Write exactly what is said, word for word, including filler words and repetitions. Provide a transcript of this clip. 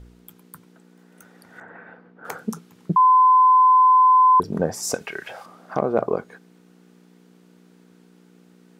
Nice centered. How does that look?